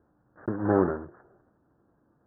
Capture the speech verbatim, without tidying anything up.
Saint Monans.